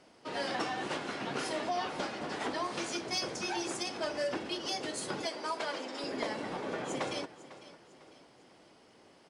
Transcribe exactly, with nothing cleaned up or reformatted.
seront donc, ils étaient utilisés comme piliers de soutènement dans les mines. C'était